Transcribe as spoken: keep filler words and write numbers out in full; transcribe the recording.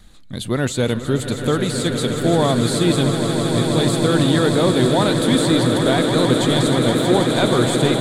As Winterset improves to thirty-six and four on the season. They placed third a year ago. They won it two seasons back. They'll have a chance to win their fourth ever state